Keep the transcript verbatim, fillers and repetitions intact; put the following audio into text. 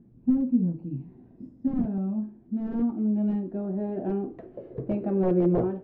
Okie dokie. So now I'm gonna go ahead. I don't think I'm gonna be mod